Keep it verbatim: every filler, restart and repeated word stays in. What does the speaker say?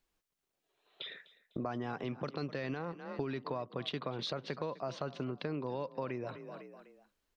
Baina inportanteena, publikoa poltsikoan sartzeko azaltzen duten gogo hori da.